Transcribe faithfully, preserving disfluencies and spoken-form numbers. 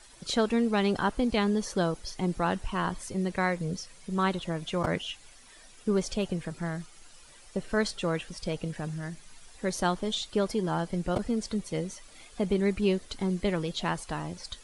The children running up and down the slopes and broad paths in the gardens reminded her of George, who was taken from her. The first George was taken from her. Her selfish, guilty love in both instances had been rebuked and bitterly chastised.